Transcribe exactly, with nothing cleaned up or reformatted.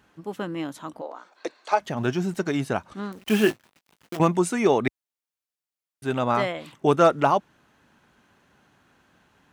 部分没有超过啊。他讲的就是这个意思啦。嗯，就是我们不是有知了吗？对，我的老